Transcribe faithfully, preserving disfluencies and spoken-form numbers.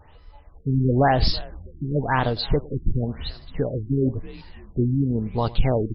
Nevertheless, twelve out of six attempts to avoid the Union blockade